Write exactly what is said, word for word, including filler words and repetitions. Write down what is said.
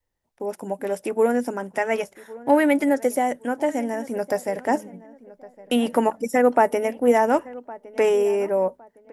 pues como que los tiburones o mantarrayas. Obviamente no te, sea- no te hacen nada si no te acercas y como que es algo para tener cuidado, pero